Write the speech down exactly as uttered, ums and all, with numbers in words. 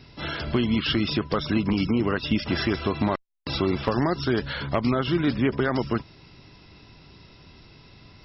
Появившиеся в последние дни в российских средствах массовой информации обнажили две прямо противоположные